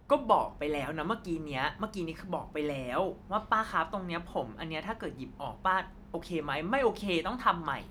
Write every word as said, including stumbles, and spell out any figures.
ก็บอกไปแล้วนะเมื่อกี้เนี้ยเมื่อกี้นี้คือบอกไปแล้วว่าป้าครับตรงเนี้ยผมอันเนี้ยถ้าเกิดหยิบออกป้าโอเคไหมไม่โอเคต้องทำใหม่